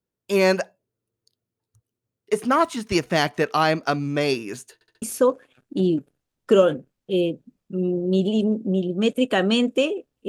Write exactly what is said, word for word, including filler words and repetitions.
And it's not just the fact that I'm amazed. Y milim, milimétricamente